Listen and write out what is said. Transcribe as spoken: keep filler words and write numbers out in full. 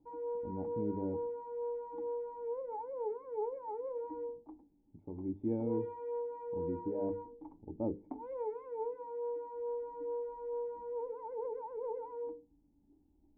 and that can either control the V C O, or V C S, or both.